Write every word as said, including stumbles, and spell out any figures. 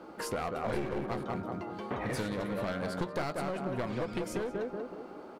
Pixelarbeit. Hätte dir nicht aufgefallen ist. Guck, da hat zum Beispiel, wir haben nur Pixel.